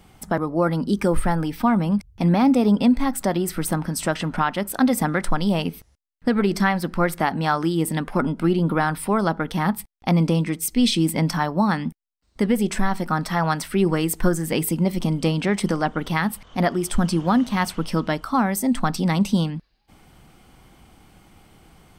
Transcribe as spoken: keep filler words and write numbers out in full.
by rewarding eco-friendly farming and mandating impact studies for some construction projects on December twenty-eighth. Liberty Times reports that Miaoli is an important breeding ground for leopard cats, an endangered species in Taiwan. The busy traffic on Taiwan's freeways poses a significant danger to the leopard cats, and at least twenty-one cats were killed by cars in twenty nineteen.